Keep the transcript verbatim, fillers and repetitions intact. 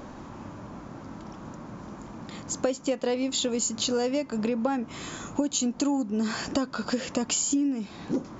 Спасти отравившегося человека грибами очень трудно, так как их токсины